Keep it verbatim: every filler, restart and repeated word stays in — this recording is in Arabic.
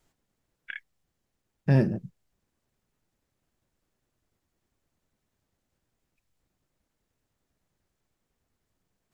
مم.